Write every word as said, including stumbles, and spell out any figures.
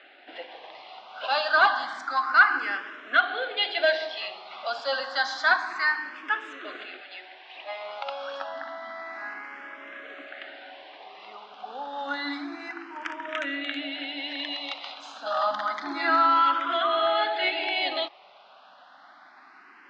Хай радість, кохання наповнять важкі, оселиться щастя та спокій в нім. Полі, полі, самотня.